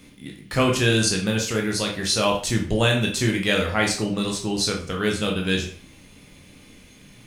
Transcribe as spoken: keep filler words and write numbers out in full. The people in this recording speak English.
coaches, administrators like yourself to blend the two together, high school, middle school, so that there is no division?